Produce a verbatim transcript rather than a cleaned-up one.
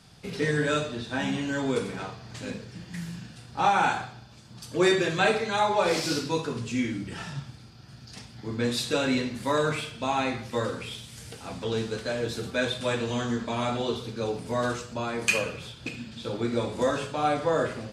Teared up, just hang in there with me. All right. We've been making our way to the book of Jude. We've been studying verse by verse. I believe that that is the best way to learn your Bible, is to go verse by verse. So we go verse by verse.